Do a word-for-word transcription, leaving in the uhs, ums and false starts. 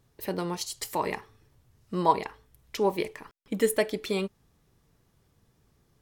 Świadomość Twoja, moja, człowieka. I to jest takie piękne.